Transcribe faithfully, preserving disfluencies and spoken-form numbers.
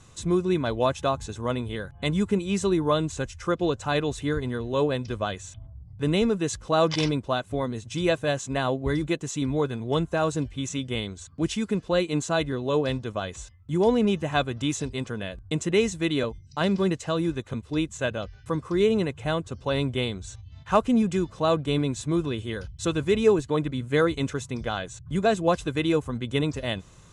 smoothly my Watch Dogs is running here, and you can easily run such triple A titles here in your low-end device. The name of this cloud gaming platform is G F S Now, where you get to see more than one thousand P C games, which you can play inside your low-end device. You only need to have a decent internet. In today's video, I'm going to tell you the complete setup, from creating an account to playing games. How can you do cloud gaming smoothly here? So the video is going to be very interesting, guys. You guys watch the video from beginning to end.